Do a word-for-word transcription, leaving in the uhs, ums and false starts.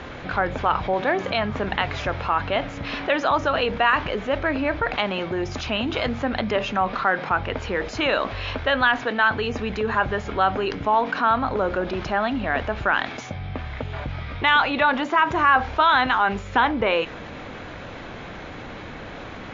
card slot holders and some extra pockets. There's also a back zipper here for any loose change and some additional card pockets here too. Then last but not least, we do have this lovely Volcom logo detailing here at the front. Now, you don't just have to have fun on Sunday.